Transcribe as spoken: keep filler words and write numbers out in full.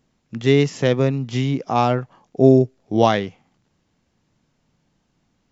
J seven G R O Y